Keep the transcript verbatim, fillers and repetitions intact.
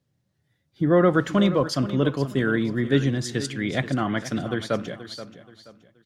He wrote over twenty books on political theory, revisionist history, economics, and other subjects.